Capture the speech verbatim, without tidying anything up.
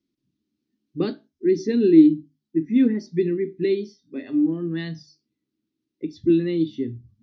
But recently, the view has been replaced by a more nuanced explanation.